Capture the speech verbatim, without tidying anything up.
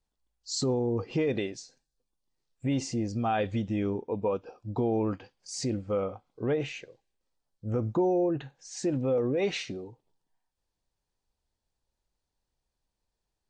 So here it is. This is my video about gold-silver ratio. The gold-silver ratio